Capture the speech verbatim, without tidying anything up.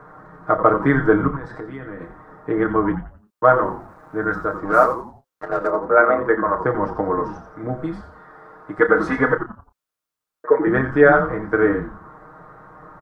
a partir del lunes que viene en el movimiento urbano de nuestra ciudad, que popularmente conocemos como los MUPIs, y que persiguen convivencia entre